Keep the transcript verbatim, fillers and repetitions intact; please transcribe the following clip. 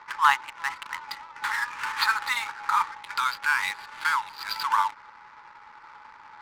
Flight investment. Those days, films used to run